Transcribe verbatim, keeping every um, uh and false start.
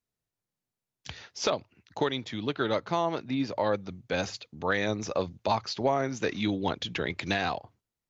So, according to liquor dot com, these are the best brands of boxed wines that you'll want to drink now.